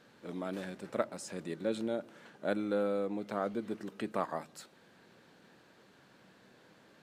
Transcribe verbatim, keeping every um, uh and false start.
معناها تترأس هذه اللجنة المتعددة القطاعات.